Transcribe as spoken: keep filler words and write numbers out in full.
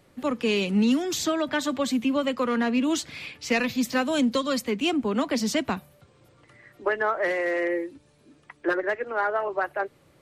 Porque ni un solo caso positivo de coronavirus se ha registrado en todo este tiempo, ¿no? Que se sepa. Bueno, eh, la verdad que nos ha dado bastante